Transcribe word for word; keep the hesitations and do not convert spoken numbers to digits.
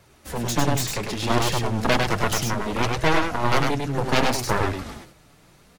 Funcions que exigeixen un tracte personal directe en l'àmbit local històric.